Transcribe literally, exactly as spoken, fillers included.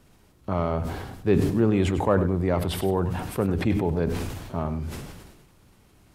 uh, that really is required to move the office forward from the people that um,